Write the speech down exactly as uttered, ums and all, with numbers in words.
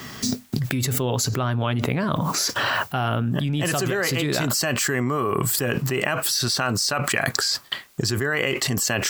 beautiful or sublime or anything else. Um, you need and subjects to do that. It's a very eighteenth century move. That the emphasis on subjects is a very eighteenth century